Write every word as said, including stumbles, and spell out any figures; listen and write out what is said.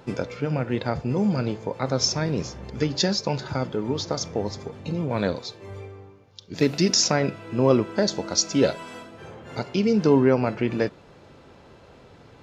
that Real Madrid have no money for other signings. They just don't have the roster spots for anyone else. They did sign Noel Lopez for Castilla, but even though Real Madrid let